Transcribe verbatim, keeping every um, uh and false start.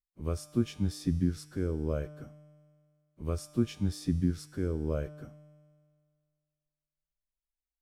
Восточно-сибирская лайка. Восточно-сибирская лайка.